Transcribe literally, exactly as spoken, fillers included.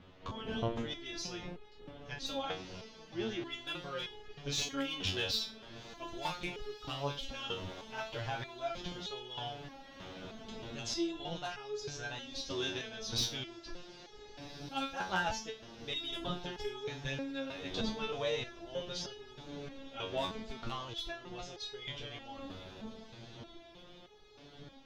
Cornell previously, and so I'm really remembering the strangeness of walking through College Town after having left for so long, and seeing all the houses that I used to live in as a student. Uh, that lasted maybe a month or two, and then uh, it just went away, and all of a sudden, uh, walking through College Town wasn't strange anymore.